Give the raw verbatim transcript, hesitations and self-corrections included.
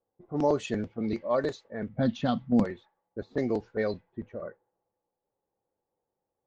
promotion from the artist and Pet Shop Boys, the single failed to chart.